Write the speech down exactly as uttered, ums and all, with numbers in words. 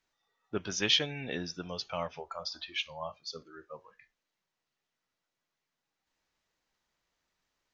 The position is the most powerful constitutional office of the Republic.